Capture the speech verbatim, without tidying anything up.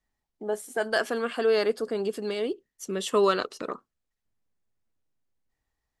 بس صدق فيلم حلو، يا ريته كان جه في دماغي، بس مش هو لا بصراحة.